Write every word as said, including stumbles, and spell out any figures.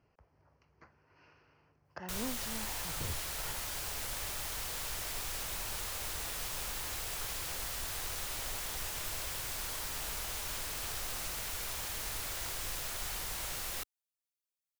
Комедия русская.